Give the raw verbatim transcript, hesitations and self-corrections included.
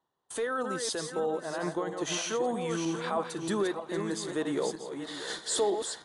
fairly simple, and I'm going to show you how to do it in this video. So